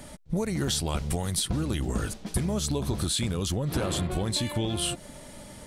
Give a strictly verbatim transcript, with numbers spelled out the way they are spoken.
What are your slot points really worth? In most local casinos, one thousand points equals